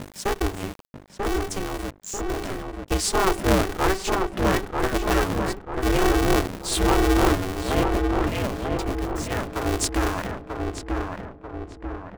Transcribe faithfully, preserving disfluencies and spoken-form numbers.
Suddenly, something over, something over. He saw through an arch of black clouds. The yellow moon swung on, like a pale light in the sky.